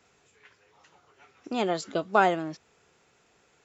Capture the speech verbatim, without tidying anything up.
не разговаривай